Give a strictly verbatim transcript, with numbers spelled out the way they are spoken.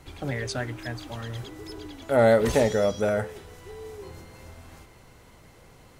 Come here so I can transform you. Alright, we can't go up there.